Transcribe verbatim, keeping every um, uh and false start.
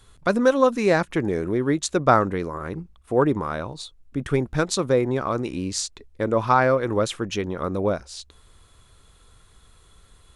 By the middle of the afternoon, we reached the boundary line, forty miles, between Pennsylvania on the east and Ohio and West Virginia on the west.